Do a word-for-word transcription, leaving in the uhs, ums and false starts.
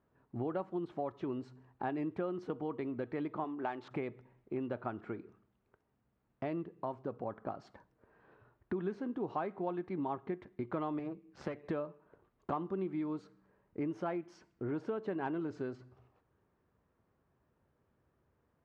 Vodafone's fortunes and in turn supporting the telecom landscape in the country. End of the podcast. To listen to high quality market, economy, sector, company views, insights, research and analysis,